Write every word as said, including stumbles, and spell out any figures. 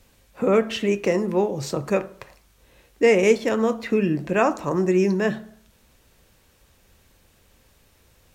hørt slik en våsakupp. Det er ikke annet tullprat han driver med.